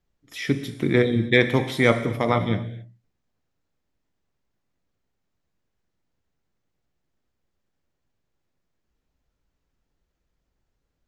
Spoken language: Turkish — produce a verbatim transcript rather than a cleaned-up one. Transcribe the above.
Şu e, detoksu yaptım falan filan.